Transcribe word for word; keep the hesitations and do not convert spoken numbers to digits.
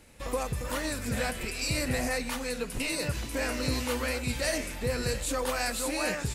Fuck friends, cause at the end they have you in the pen. Family in the rainy day, they'll let your ass in.